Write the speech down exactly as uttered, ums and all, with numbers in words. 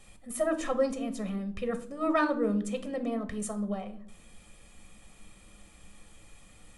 Instead of troubling to answer him, Peter flew around the room, taking the mantelpiece on the way.